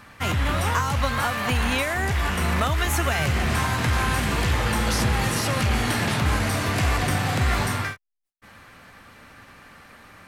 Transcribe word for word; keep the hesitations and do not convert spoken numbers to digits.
Album of the year, moments away.